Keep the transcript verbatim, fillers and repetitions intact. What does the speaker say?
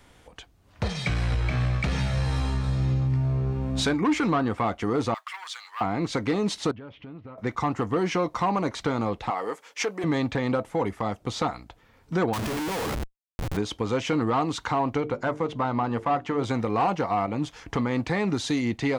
Saint Lucian manufacturers are closing ranks against suggestions that the controversial common external tariff should be maintained at forty-five percent. They want to lower it. This position runs counter to efforts by manufacturers in the larger islands to maintain the C E T at